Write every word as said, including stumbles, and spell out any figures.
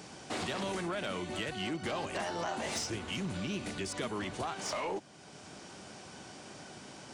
Demo and Reno get you going. I love it. Then you need Discovery Plus. Oh.